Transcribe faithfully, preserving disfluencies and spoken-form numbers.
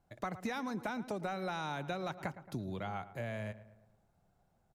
Partiamo intanto dalla, dalla cattura. Eh,